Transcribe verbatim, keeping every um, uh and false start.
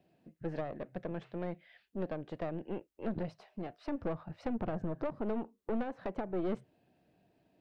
в Израиле, потому что мы, ну, там читаем, ну, то есть, нет, всем плохо, всем по-разному плохо, но у нас хотя бы есть